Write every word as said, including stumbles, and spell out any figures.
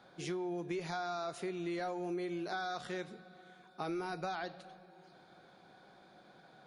جو بها في اليوم الآخر. أما بعد،